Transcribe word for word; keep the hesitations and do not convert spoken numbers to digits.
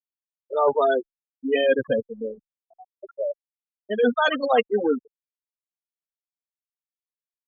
And I was like, yeah, this ain't for me. And it's not even like it was